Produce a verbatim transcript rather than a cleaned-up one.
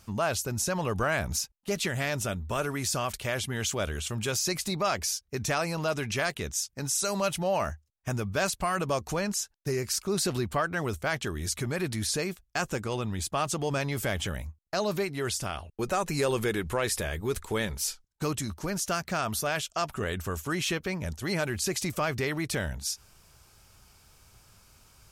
less than similar brands. Get your hands on buttery soft cashmere sweaters from just sixty bucks, Italian leather jackets, and so much more. And the best part about Quince, they exclusively partner with factories committed to safe, ethical, and responsible manufacturing. Elevate your style without the elevated price tag with Quince. Go to quince.com slash upgrade for free shipping and three sixty-five day returns.